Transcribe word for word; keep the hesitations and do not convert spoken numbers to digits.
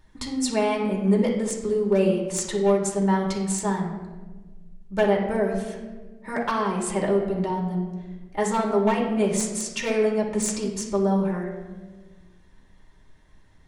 Mountains ran in limitless blue waves towards the mounting sun. But at birth, her eyes had opened on them, as on the white mists trailing up the steeps below her.